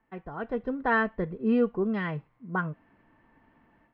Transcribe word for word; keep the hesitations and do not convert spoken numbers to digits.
bày tỏ cho chúng ta tình yêu của Ngài bằng